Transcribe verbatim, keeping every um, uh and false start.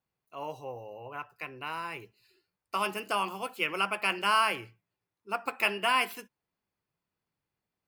โอ้โฮ รับประกันได้ ตอนฉันจองเขาก็เขียนว่ารับประกันได้ รับประกันได้ ซึ่ง